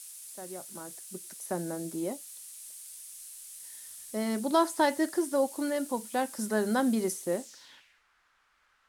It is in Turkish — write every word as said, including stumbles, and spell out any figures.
Sen yapma artık, bıktık senden diye. Ee, bu laf saydığı kız da okulun en popüler kızlarından birisi.